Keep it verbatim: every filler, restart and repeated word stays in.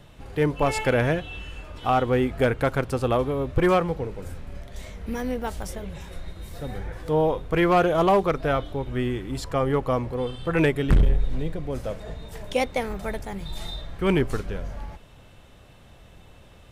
Time pass करा है और भाई घर का खर्चा चलाओगे। परिवार में कौन कौन है? मम्मी पापा सब सब है। तो परिवार अलाउ करते हैं आपको भी इस काम यो काम करो पढ़ने के लिए? नहीं कब बोलता आपको? कहते हैं, पढ़ता नहीं। क्यों नहीं पढ़ते आप?